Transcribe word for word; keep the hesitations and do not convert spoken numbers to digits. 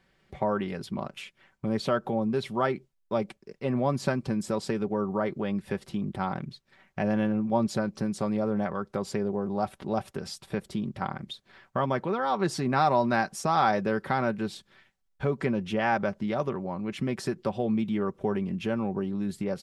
party as much. When they start going this right, like in one sentence, they'll say the word right wing fifteen times. And then in one sentence on the other network, they'll say the word left leftist fifteen times. Where I'm like, well, they're obviously not on that side. They're kind of just poking a jab at the other one, which makes it the whole media reporting in general, where you lose the